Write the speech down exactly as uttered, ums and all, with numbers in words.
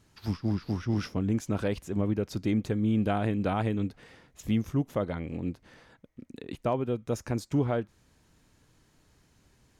wusch, wusch, wusch, wusch, von links nach rechts, immer wieder zu dem Termin, dahin, dahin und ist wie im Flug vergangen. Und ich glaube, das kannst du halt